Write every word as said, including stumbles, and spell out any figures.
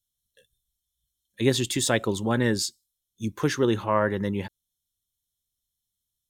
I guess there's two cycles. One is you push really hard and then you